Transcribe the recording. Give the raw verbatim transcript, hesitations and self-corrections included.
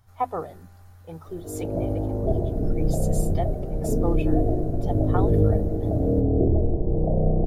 Heparin include significantly increased systemic exposure to paliferin.